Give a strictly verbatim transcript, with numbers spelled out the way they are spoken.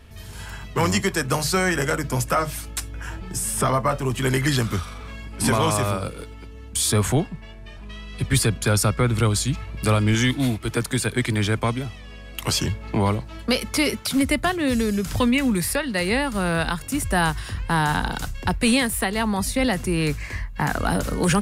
Mais on dit que t'es danseur et les gars de ton staff, ça va pas trop, tu les négliges un peu. C'est bah, vrai ou c'est faux? C'est faux. Et puis ça peut être vrai aussi, dans la mesure où peut-être que c'est eux qui ne gèrent pas bien. Aussi. Voilà. Mais tu, tu n'étais pas le, le, le premier ou le seul d'ailleurs euh, artiste à, à, à payer un salaire mensuel à tes, à, à, aux gens